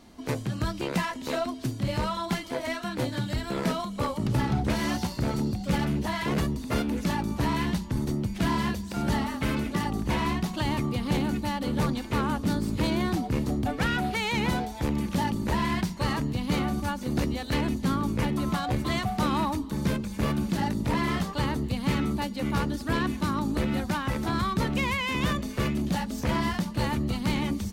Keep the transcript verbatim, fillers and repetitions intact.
The monkey got choked. They all went to heaven in a little rowboat. Clap, clap, clap, clap, clap, clap, clap, slap, clap, clap, clap your hand, pat it on your partner's hand, the right hand. Clap, clap, clap your hand, cross it with your left arm, pat your partner's left arm. Clap, clap, clap your hand, pat your partner's right arm with your right arm again. Clap, slap, clap your hands.